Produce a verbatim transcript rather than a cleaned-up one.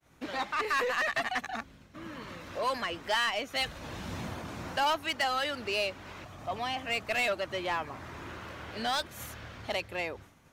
Oh my God, ese toffee te doy un diez. ¿Cómo es? Recreo que te llama. Nuts Recreo.